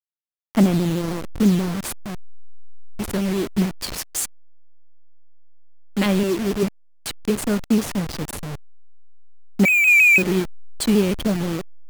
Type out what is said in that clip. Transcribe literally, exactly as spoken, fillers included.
하나님이여 인도하사 백성을 낮추소서. 나의 일이 주께서 기수하소서. 나를 주의 경을